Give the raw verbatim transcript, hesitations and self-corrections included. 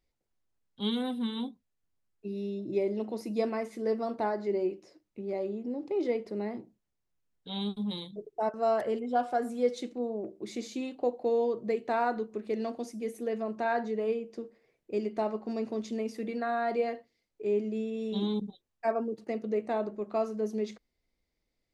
Uhum. E, e ele não conseguia mais se levantar direito. E aí não tem jeito, né? Uhum. Tava, ele já fazia tipo o xixi e cocô deitado, porque ele não conseguia se levantar direito. Ele estava com uma incontinência urinária. Ele Uhum. ficava muito tempo deitado por causa das medicações.